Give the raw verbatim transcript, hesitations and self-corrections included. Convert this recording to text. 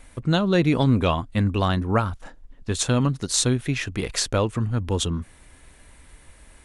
But now Lady Ongar, in blind wrath, determined that Sophie should be expelled from her bosom.